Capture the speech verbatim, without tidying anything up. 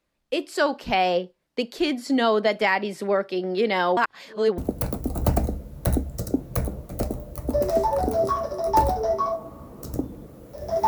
It's okay. The kids know that daddy's working, you know.